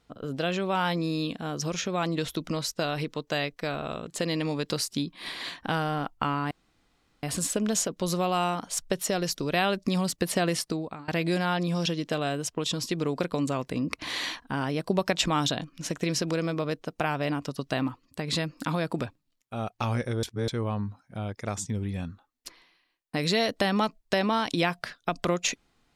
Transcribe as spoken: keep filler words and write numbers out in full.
zdražování, zhoršování dostupnost hypoték, ceny nemovitostí a já jsem sem dnes pozvala specialistu, realitního specialistu a regionálního ředitele ze společnosti Broker Consulting, Jakuba Krčmáře, se kterým se budeme bavit právě na toto téma. Takže ahoj Jakube. Ahoj Evi, přeju vám krásný dobrý den. Takže téma, téma jak a proč